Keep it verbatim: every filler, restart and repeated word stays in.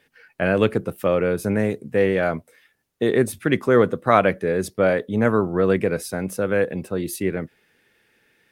and I look at the photos, and they they um, it, it's pretty clear what the product is, but you never really get a sense of it until you see it in